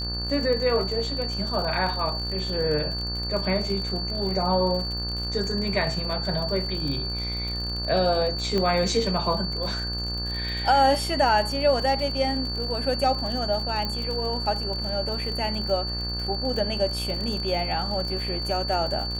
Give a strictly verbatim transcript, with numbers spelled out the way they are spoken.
对对对，我觉得是个挺好的爱好，就是跟朋友一起徒步，然后就增进感情嘛，可能会比呃去玩游戏什么好很多。呃，是的，其实我在这边如果说交朋友的话，其实我有好几个朋友都是在那个徒步的那个群里边，然后就是交到的。